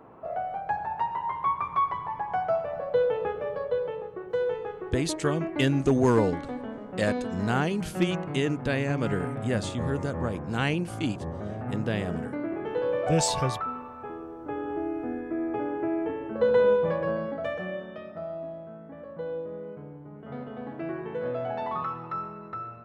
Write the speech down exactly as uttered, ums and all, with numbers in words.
Bass drum in the world at nine feet in diameter. Yes, you heard that right. Nine feet in diameter. This has